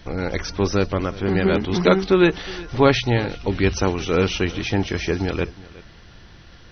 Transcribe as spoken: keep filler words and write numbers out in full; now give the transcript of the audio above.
expose pana premiera Tuska, który właśnie obiecał, że sześćdziesięciosiedmioletni